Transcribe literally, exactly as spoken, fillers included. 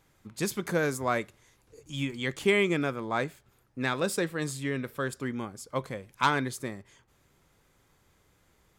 just because like you you're carrying another life. Now, let's say for instance you're in the first three months. Okay, I understand.